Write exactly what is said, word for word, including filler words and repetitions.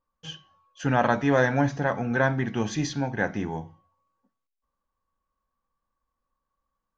Su narrativa demuestra un gran virtuosismo creativo.